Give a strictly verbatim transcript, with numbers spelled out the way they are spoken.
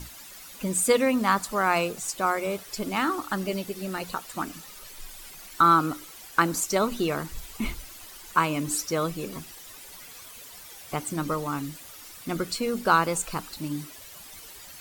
considering that's where I started to now, I'm going to give you my top twenty. Um, I'm still here. I am still here. That's number one. Number two, God has kept me.